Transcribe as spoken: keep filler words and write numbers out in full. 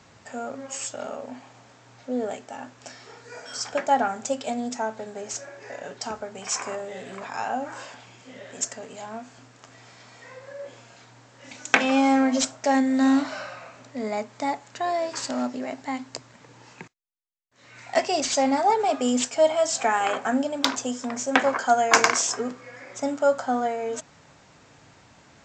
coat, so really like that. Just put that on. Take any top and base, uh, top or base coat you have, base coat you have, and we're just gonna let that dry. So I'll be right back. Okay, so now that my base coat has dried, I'm gonna be taking Simple Colors, oops, Simple Colors